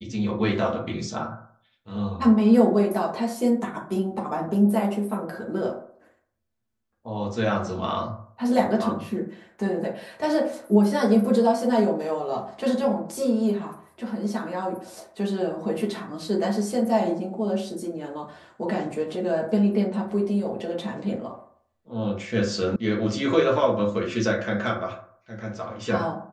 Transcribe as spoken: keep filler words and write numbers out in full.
已经有味道的冰沙。嗯，它没有味道，它先打冰，打完冰再去放可乐。哦，这样子吗？它是两个程啊，序，对对对。但是我现在已经不知道现在有没有了，就是这种记忆哈，就很想要，就是回去尝试。但是现在已经过了十几年了，我感觉这个便利店它不一定有这个产品了。嗯，确实，有有机会的话，我们回去再看看吧，看看找一下。好，